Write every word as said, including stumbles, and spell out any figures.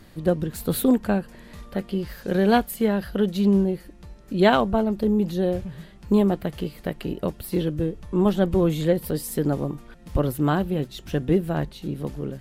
w dobrych stosunkach, takich relacjach rodzinnych. Ja obalam ten mit, że nie ma takich, takiej opcji, żeby można było źle coś z synową porozmawiać, przebywać i w ogóle.